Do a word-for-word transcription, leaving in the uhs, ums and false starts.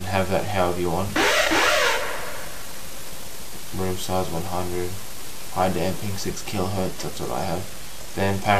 have that however you want. Room size one hundred, high damping six kilohertz, that's what I have. Then power